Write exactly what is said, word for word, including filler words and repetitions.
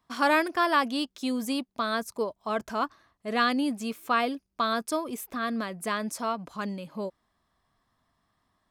उदाहरणका लागि क्युजी पाँचको अर्थ रानी जिफाइल पाँचौँ स्थानमा जान्छ भन्ने हो।